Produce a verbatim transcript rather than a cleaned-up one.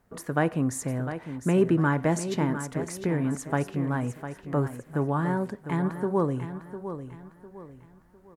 The Viking sail may be my best chance to experience Viking life, both the wild and the woolly.